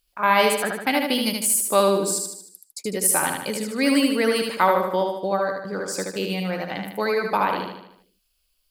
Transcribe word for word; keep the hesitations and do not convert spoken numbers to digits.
eyes are kind of being exposed to the sun is really, really powerful for your circadian rhythm and for your body.